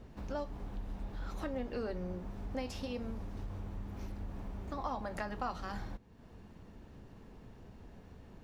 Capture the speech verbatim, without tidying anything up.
แล้วคนอื่นๆในทีมต้องออกเหมือนกันหรือเปล่าคะ